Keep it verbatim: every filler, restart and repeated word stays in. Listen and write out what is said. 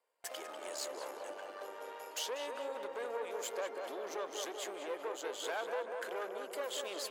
Przygód było już tak dużo w życiu jego, że żaden kronikarz nie